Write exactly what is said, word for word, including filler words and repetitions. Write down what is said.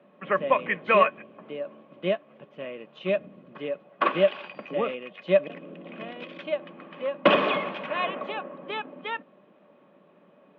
are fucking done. Dip, dip, potato chip, dip, dip, potato chip. Potato chip, dip, potato chip, dip, dip.